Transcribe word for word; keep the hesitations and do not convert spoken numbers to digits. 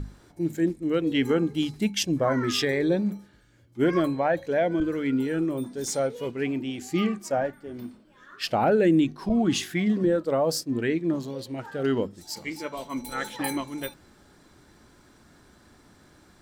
finden würden, die würden die dicksten Bäume schälen, würden den Wald gleich mal ruinieren und deshalb verbringen die viel Zeit im Stall. Eine Kuh ist viel mehr draußen, Regen und sowas macht ja überhaupt nichts aus. Kriegst aber auch am Tag schnell mal hundert